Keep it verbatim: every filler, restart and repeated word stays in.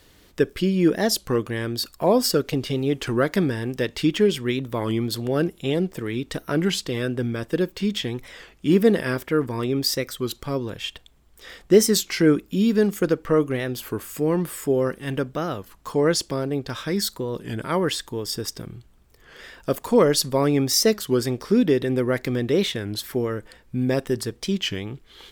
The P U S programs also continued to recommend that teachers read volumes one and three to understand the method of teaching even after volume six was published. This is true even for the programs for Form four and above, corresponding to high school in our school system. Of course, Volume six was included in the recommendations for methods of teaching,